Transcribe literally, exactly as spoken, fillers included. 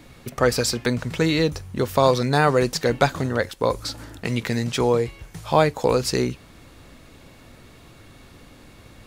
The process has been completed, your files are now ready to go back on your Xbox and you can enjoy high quality